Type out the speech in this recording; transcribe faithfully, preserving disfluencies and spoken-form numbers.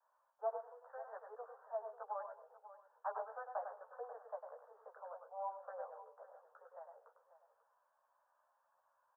Yet as she turned her beautiful face towards me, I was struck by the complete effect that physical and moral frailty that she presented.